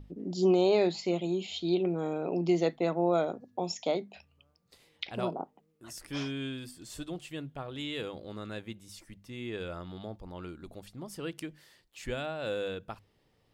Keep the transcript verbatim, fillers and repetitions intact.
Dîner, heu, séries, films, heu, ou des apéros, heu, en Skype. Alors, Voilà. ce que ce dont tu viens de parler, heu, on en avait discuté, heu, à un moment pendant le le confinement. C'est vrai que tu as, heu,